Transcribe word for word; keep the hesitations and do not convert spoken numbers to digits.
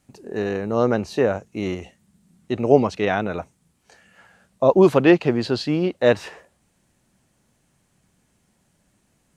øh, noget, man ser i, i den romerske jernalder. Og ud fra det kan vi så sige, at